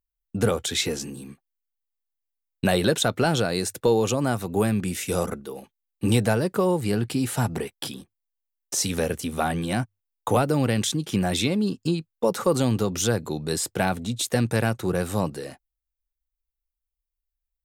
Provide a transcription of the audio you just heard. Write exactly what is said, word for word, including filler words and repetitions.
Droczy się z nim. Najlepsza plaża jest położona w głębi fiordu, niedaleko wielkiej fabryki. Sivert i Vanya kładą ręczniki na ziemi i podchodzą do brzegu, by sprawdzić temperaturę wody.